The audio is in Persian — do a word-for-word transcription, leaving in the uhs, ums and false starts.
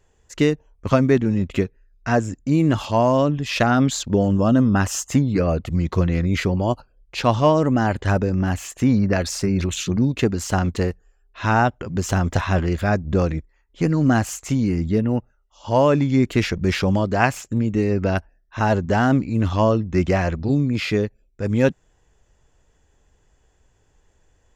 که میخوایم بدونید که از این حال شمس به عنوان مستی یاد میکنه. یعنی شما چهار مرتبه مستی در سیر و سلوک به سمت حق، به سمت حقیقت دارید. یه نوع مستیه، یه نوع حالیه که به شما دست میده و هر دم این حال دگرگون میشه و میاد